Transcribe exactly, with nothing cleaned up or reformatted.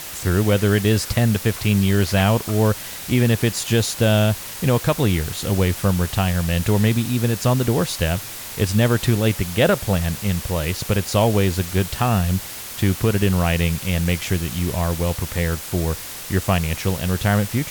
through, whether it is ten to fifteen years out, or even if it's just uh, you know a couple of years away from retirement, or maybe even it's on the doorstep. It's never too late to get a plan in place, but it's always a good time to put it in writing and make sure that you are well prepared for your financial and retirement future.